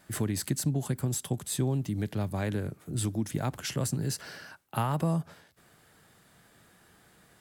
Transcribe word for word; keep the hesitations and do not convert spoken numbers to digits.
vor die Skizzenbuchrekonstruktion, die mittlerweile so gut wie abgeschlossen ist. Aber